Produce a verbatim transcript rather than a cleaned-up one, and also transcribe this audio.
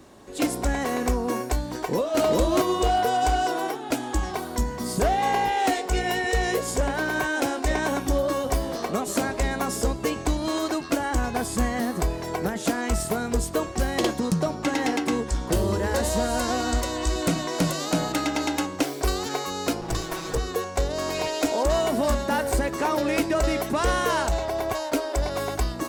Te espero. Oh, oh, oh. Sei quem sabe, amor. Nossa relação tem tudo pra dar certo, mas já estamos tão perto, tão perto, coração. Oh, vontade de secar um líder de pá.